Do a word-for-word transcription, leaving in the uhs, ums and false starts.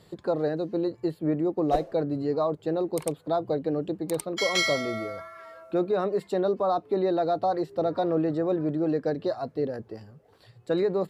कर रहे हैं तो प्लीज़ इस वीडियो को लाइक कर दीजिएगा और चैनल को सब्सक्राइब करके नोटिफिकेशन को ऑन कर लीजिएगा, क्योंकि हम इस चैनल पर आपके लिए लगातार इस तरह का नॉलेजेबल वीडियो लेकर के आते रहते हैं। चलिए दोस्तों